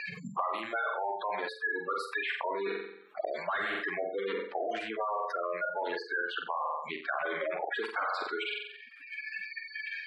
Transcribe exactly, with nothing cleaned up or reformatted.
bavíme o tom, jestli vůbec ty školy mají ty mobily používat, nebo jestli je třeba mít, já nevím, o přestávce to ještě